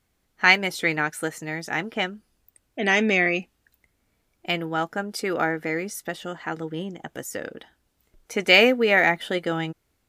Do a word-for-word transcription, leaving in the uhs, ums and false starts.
Hi, Mystery Knox listeners. I'm Kim. And I'm Mary. And welcome to our very special Halloween episode. Today we are actually going